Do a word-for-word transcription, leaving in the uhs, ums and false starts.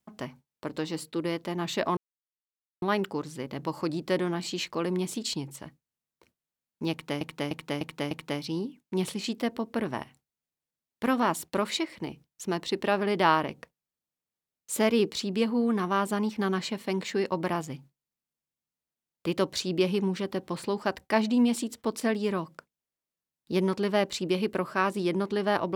protože studujete naše online kurzy nebo chodíte do naší školy Měsíčnice. Někteří, kteří mě slyšíte poprvé. Pro vás, pro všechny, jsme připravili dárek. Sérii příběhů navázaných na naše feng shui obrazy. Tyto příběhy můžete poslouchat každý měsíc po celý rok. Jednotlivé příběhy prochází jednotlivé oblasti